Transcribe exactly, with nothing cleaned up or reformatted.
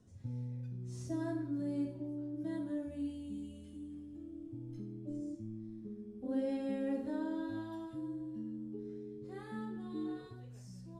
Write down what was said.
sunlit memories where the hammocks swung.